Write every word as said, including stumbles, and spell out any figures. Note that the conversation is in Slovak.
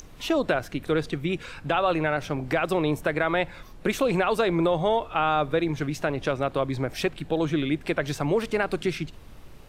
Vaše otázky, ktoré ste vy dávali na našom Godzone Instagrame, prišlo ich naozaj mnoho a verím, že vystane čas na to, aby sme všetky položili Lidke, takže sa môžete na to tešiť